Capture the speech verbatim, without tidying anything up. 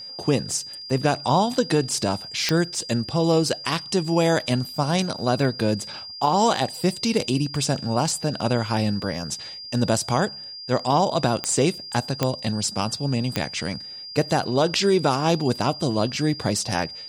Quince. They've got all the good stuff, shirts and polos, activewear, and fine leather goods, all at fifty to eighty percent less than other high-end brands. And the best part? They're all about safe, ethical, and responsible manufacturing. Get that luxury vibe without the luxury price tag.